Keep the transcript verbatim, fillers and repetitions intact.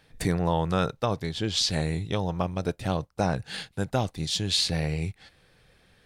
停喽，那到底是谁用了妈妈的跳蛋？那到底是谁